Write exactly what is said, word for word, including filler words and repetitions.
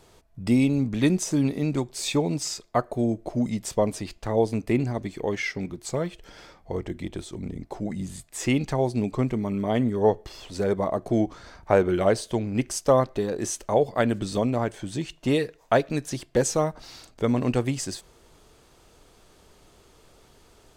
Den Blinzeln Induktionsakku Q I zwanzigtausend, den habe ich euch schon gezeigt. Heute geht es um den Q I zehntausend. Nun könnte man meinen, ja, pf, selber Akku, halbe Leistung, nix da. Der ist auch eine Besonderheit für sich. Der eignet sich besser, wenn man unterwegs ist.